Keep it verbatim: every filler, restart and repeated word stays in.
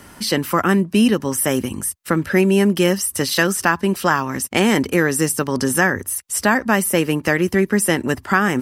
For unbeatable savings, from premium gifts to show-stopping flowers and irresistible desserts, start by saving thirty-three percent with Prime